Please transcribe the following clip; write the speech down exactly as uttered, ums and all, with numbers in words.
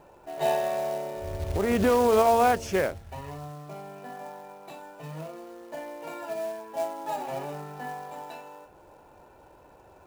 What are you doing with all that shit?